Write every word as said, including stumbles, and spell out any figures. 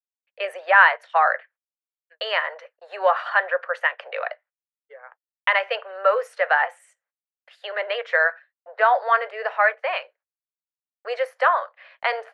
is, yeah, it's hard. And you one hundred percent can do it. Yeah. And I think most of us, human nature, don't want to do the hard thing. We just don't. And